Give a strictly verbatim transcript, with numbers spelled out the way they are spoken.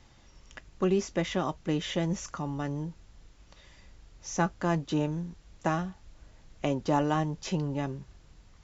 Police Special Operations Command Sakra Jetty and Jalan Chengam